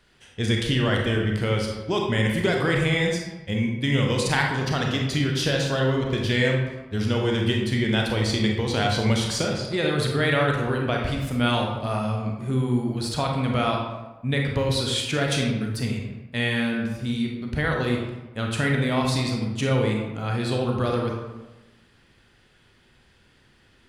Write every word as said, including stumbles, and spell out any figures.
is a key right there because, look, man, if you got great hands and, you know, those tackles are trying to get into your chest right away with the jam, there's no way they're getting to you, and that's why you see Nick Bosa have so much success. Yeah, there was a great article written by Pete Thamel um, who was talking about Nick Bosa's stretching routine, and he apparently, you know, trained in the offseason with Joey, uh, his older brother with